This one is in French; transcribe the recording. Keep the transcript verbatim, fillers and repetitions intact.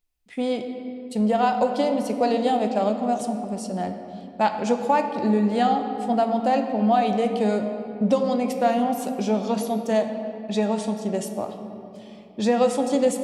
Puis, tu me diras, ok, mais c'est quoi le lien avec la reconversion professionnelle? Bah, je crois que le lien fondamental pour moi, il est que dans mon expérience, je ressentais, j'ai ressenti l'espoir. J'ai ressenti l'espoir